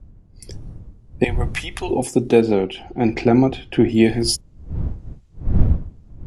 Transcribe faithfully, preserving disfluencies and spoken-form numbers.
They were people of the desert, and clamored to hear his song.